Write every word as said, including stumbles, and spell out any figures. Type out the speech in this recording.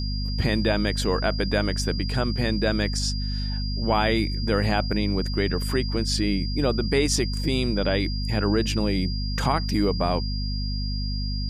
pandemics or epidemics that become pandemics, why they're happening with greater frequency. You know, the basic theme that I had originally talked to you about